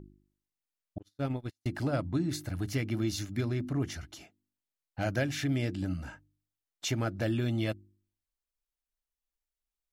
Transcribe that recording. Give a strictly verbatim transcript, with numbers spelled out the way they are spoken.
У самого стекла быстро, вытягиваясь в белые прочерки, а дальше медленно. Чем отдаленнее